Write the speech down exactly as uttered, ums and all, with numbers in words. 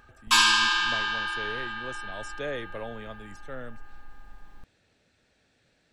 You might want to say, hey, listen, I'll stay, but only on these terms.